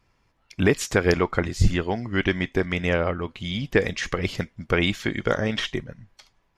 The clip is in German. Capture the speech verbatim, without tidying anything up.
Letztere Lokalisierung würde mit der Mineralogie der entsprechenden Briefe übereinstimmen.